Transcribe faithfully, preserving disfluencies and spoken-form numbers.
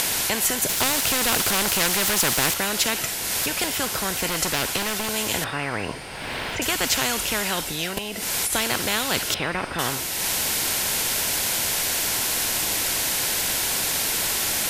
And since all Care dot com caregivers are background checked, you can feel confident about interviewing and hiring. To get the child care help you need, sign up now at Care dot com.